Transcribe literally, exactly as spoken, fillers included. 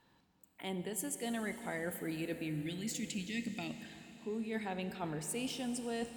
And this is going to require for you to be really strategic about who you're having conversations with,